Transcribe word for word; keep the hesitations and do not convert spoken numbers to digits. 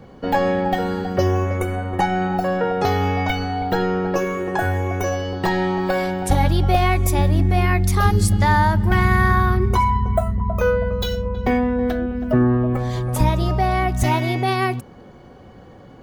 Teddy bear, teddy bear, touch the ground. Teddy bear, teddy bear.